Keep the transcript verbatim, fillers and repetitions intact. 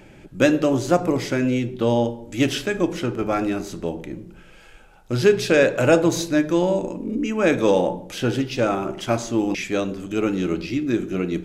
będą zaproszeni do wiecznego przebywania z Bogiem. Życzę radosnego, miłego przeżycia czasu świąt w gronie rodziny, w gronie